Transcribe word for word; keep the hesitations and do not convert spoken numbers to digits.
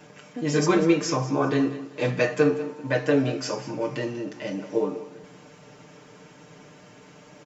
It's a good mix of modern, a better better mix of modern and old.